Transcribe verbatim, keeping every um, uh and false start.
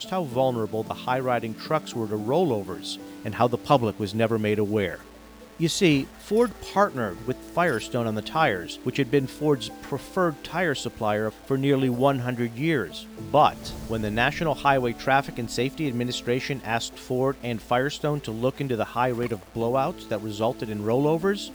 how vulnerable the high-riding trucks were to rollovers and how the public was never made aware. You see, Ford partnered with Firestone on the tires, which had been Ford's preferred tire supplier for nearly one hundred years. But when the National Highway Traffic and Safety Administration asked Ford and Firestone to look into the high rate of blowouts that resulted in rollovers,